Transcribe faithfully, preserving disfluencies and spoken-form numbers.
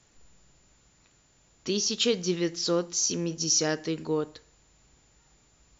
тысяча девятьсот семидесятый год